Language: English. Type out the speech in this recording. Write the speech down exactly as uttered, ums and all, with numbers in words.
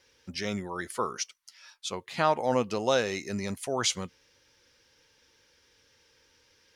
January first. So count on a delay in the enforcement